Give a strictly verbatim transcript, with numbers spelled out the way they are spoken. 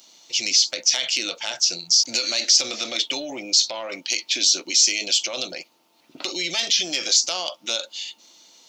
making these spectacular patterns that make some of the most awe-inspiring pictures that we see in astronomy. But we mentioned near the start that